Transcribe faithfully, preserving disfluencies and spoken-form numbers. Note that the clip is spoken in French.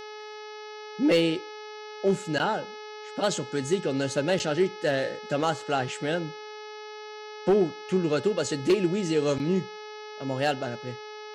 Mais au final, je pense qu'on peut dire qu'on a seulement échangé euh, Thomas Fleischmann pour tout le retour parce que Day Louise est revenu à Montréal par après.